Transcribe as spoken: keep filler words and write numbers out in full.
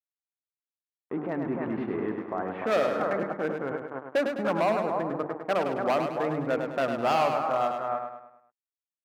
It can be cliches by sure. There's an amount of things, but kind of one thing that stands out. Uh,